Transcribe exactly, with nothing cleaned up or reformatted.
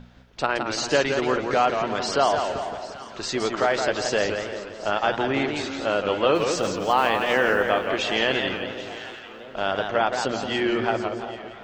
time to study the Word of God for myself, to see what Christ had to say. Uh, I believed uh, the loathsome lie and error about Christianity uh, that perhaps some of you have